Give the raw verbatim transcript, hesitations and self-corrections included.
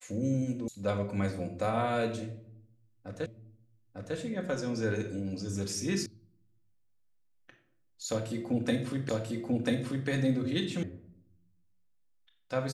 fundo, estudava com mais vontade. Até, até cheguei a fazer uns, er- uns exercícios, só que com o tempo fui, só que com o tempo fui perdendo o ritmo. Tava